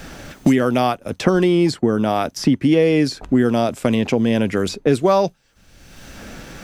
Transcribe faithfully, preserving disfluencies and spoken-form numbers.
We are not attorneys. We're not C P As. We are not financial managers as well.